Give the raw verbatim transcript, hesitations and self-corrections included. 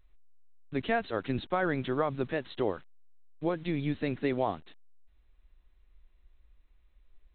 The cats are conspiring to rob the pet store. What do you think they want?